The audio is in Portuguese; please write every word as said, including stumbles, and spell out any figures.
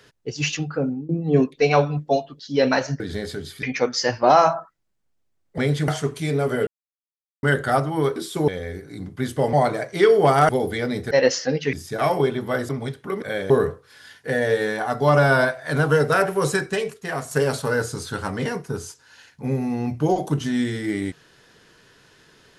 Existe um caminho? Tem algum ponto que é mais inteligente a gente observar? Eu acho que, na verdade, o mercado, isso é, principalmente, olha, eu acho que envolvendo a inteligência artificial, ele vai ser muito promissor. É, agora, na verdade, você tem que ter acesso a essas ferramentas, um pouco de